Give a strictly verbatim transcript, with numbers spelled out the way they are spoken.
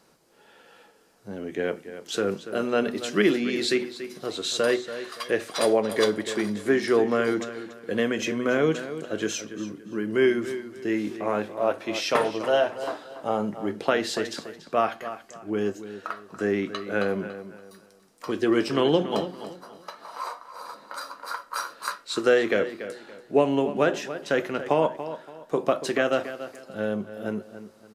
There we go. So, and then it's really easy, as I say, if I want to go between visual mode and imaging mode, I just remove the eyepiece shoulder there and replace it back with the um, with the original lump one. So there you go. One lump wedge taken apart, put back together, um, and